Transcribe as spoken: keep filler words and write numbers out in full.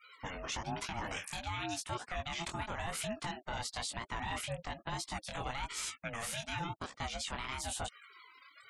Euh, j'ai bien très bien noté dans une histoire que j'ai trouvée dans le Huffington Post ce matin, le Huffington Post qui nous relaie une vidéo partagée sur les réseaux sociaux.